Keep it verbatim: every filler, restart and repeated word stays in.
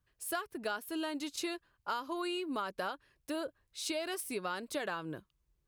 سَتھ گاسہٕ لنٛجہِ چھِ آہوئی ماتا تہٕ شیرس یِوان چڑاونہٕ۔